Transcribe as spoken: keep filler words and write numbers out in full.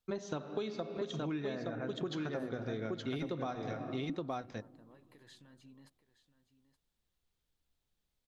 में सब कोई सब कुछ भूल जाएगा, सब कुछ कुछ खत्म कर देगा। यही तो बात है, यही तो बात है। कृष्णा जी ने